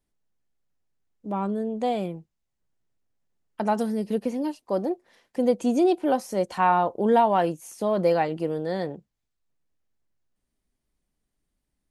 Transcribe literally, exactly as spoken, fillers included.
많은데, 아, 나도 근데 그렇게 생각했거든? 근데 디즈니 플러스에 다 올라와 있어, 내가 알기로는.